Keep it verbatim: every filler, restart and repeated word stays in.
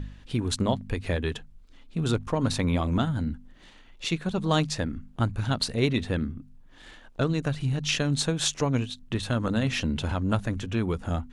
He was not pig-headed. He was a promising young man. She could have liked him, and perhaps aided him, only that he had shown so strong a determination to have nothing to do with her,